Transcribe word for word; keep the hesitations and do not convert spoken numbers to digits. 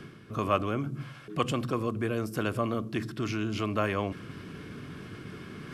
kowadłem, początkowo odbierając telefony od tych, którzy żądają